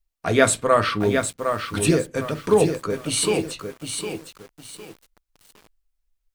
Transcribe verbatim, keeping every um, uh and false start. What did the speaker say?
А я спрашиваю, а я спрашиваю где эта пробка, эта сеть?